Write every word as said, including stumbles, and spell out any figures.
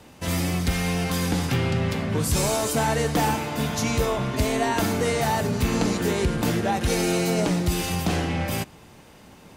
舗装された道を選んで歩いているだけ。